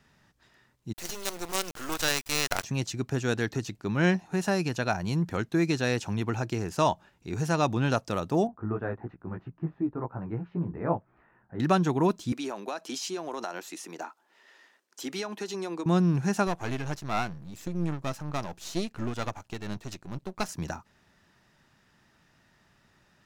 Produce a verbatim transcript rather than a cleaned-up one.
이 퇴직연금은 근로자에게 나중에 지급해줘야 될 퇴직금을 회사의 계좌가 아닌 별도의 계좌에 적립을 하게 해서 이 회사가 문을 닫더라도 근로자의 퇴직금을 지킬 수 있도록 하는 게 핵심인데요. 일반적으로 디비형과 디씨형으로 나눌 수 있습니다. 디비형 퇴직연금은 회사가 관리를 하지만 이 수익률과 상관없이 근로자가 받게 되는 퇴직금은 똑같습니다.